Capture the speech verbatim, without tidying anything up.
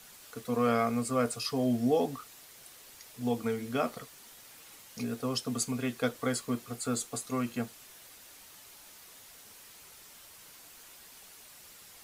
которое называется шоу-влог, влог-навигатор, для того, чтобы смотреть, как происходит процесс постройки